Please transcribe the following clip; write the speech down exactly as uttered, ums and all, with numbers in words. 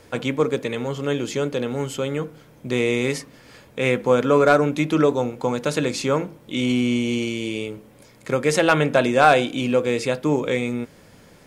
Aquí porque tenemos una ilusión, tenemos un sueño de es, eh, poder lograr un título con, con esta selección, y creo que esa es la mentalidad y, y lo que decías tú, en,